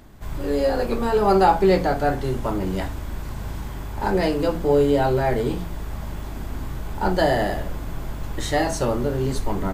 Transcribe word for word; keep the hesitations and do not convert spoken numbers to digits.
அதுக்கு மேலே வந்து அப்பீலேட் அத்தாரிட்டி இருப்பாங்க இல்லையா, அங்கே இங்கே போய் அல்லாடி அந்த ஷேர்ஸை வந்து ரிலீஸ் பண்ணுறாங்க.